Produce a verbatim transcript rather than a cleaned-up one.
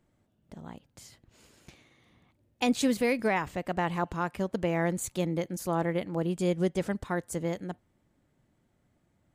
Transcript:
Delight. And she was very graphic about how Pa killed the bear and skinned it and slaughtered it and what he did with different parts of it and the